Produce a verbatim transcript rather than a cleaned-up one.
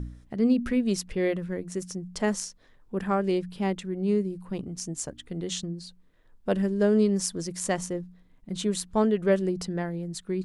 At any previous period of her existence, Tess would hardly have cared to renew the acquaintance in such conditions, but her loneliness was excessive, and she responded readily to Marian's greeting.